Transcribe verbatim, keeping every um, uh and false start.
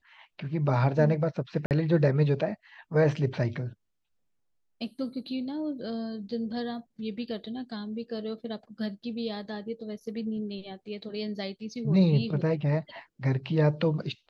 क्योंकि बाहर जाने के बाद सबसे पहले जो डैमेज होता है वो है स्लीप साइकिल. एक तो क्योंकि ना अ, दिन भर आप ये भी करते हो ना, काम भी कर रहे हो, फिर आपको घर की भी याद आती है, तो वैसे भी नींद नहीं आती है, थोड़ी एंजाइटी सी होती नहीं ही पता है होती क्या है, घर की याद तो